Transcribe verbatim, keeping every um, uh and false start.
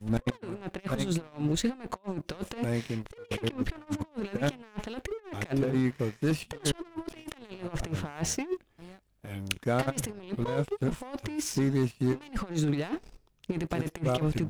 να, να τρέχω στους δρόμους, είχαμε COVID τότε, δεν είχα και με ποιον να βγω, δηλαδή και να ήθελα, τι να κάνω. Τέλος πάντων, οπότε ήταν λίγο αυτή η φάση. Κάποια στιγμή λοιπόν ο Φώτης μένει χωρίς δουλειά, γιατί παραιτήθηκε από αυτή